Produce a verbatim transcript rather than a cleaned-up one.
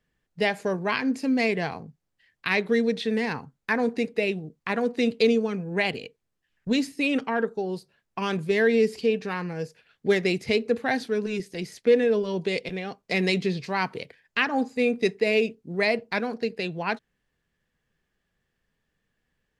that for Rotten Tomato, I agree with Janelle. I don't think they, I don't think anyone read it. We've seen articles on various K-dramas where they take the press release, they spin it a little bit, and they and they just drop it. I don't think that they read, I don't think they watched